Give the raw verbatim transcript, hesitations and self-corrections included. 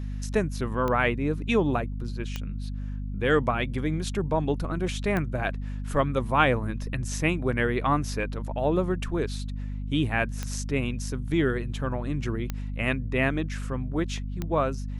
extensive variety of eel-like positions, thereby giving Mister Bumble to understand that, from the violent and sanguinary onset of Oliver Twist, he had sustained severe internal injury and damage from which he was,